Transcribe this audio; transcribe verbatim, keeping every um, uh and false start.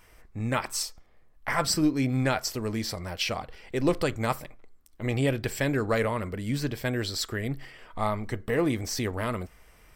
Nuts. Absolutely nuts, the release on that shot. It looked like nothing. I mean, he had a defender right on him, but he used the defender as a screen. Um, could barely even see around him.